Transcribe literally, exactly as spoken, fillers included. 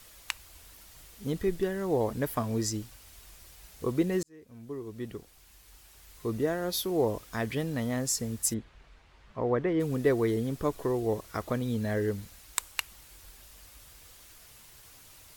Nipa biara wo ne fanwozi. Obi neze mburu obi do. Obiara so wo adwen na yansenti. Owode yehu de wo ye nyimpa koro wo akwane nyinarem.